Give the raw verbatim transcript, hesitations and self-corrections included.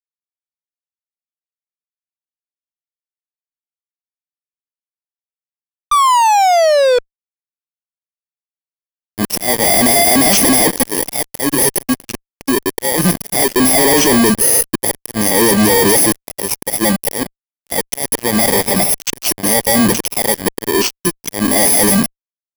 انا انا انا اصلا هذا هذا لازم